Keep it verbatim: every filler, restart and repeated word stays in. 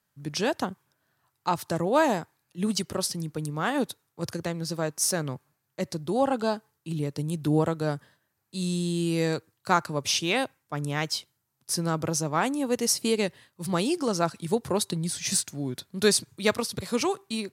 бюджета, а второе, люди просто не понимают, вот когда им называют цену, это дорого или это недорого, и как вообще понять ценообразование в этой сфере. В моих глазах его просто не существует. Ну, то есть я просто прихожу и